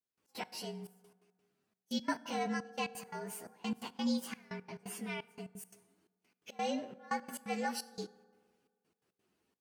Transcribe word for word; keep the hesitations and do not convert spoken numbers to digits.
Instructions. Do not go among Gentiles or enter any town of the Samaritans. Go rather to the lost sheep